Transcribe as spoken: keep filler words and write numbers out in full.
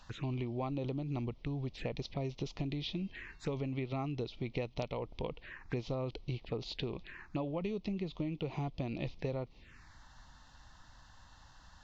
there's only one element, number two, which satisfies this condition. So when we run this, we get that output, result equals two. Now what do you think is going to happen if there are